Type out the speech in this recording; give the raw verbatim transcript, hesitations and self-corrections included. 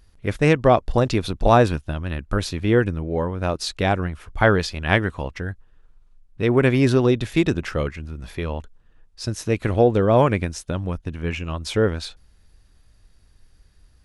If they had brought plenty of supplies with them and had persevered in the war without scattering for piracy and agriculture, they would have easily defeated the Trojans in the field, since they could hold their own against them with the division on service.